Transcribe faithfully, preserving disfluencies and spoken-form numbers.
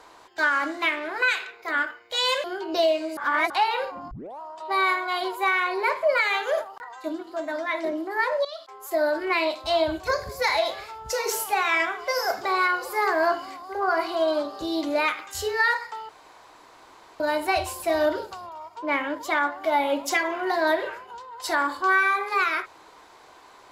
Có nắng lại có kem, đêm có êm, và ngày già lấp lánh. Chúng mình cùng đọc lại lần nữa nhé. Sớm nay em thức dậy, trời sáng từ bao giờ, mùa hè kỳ lạ chưa? Vừa dậy sớm, nắng cho cây trong lớn, cho hoa lá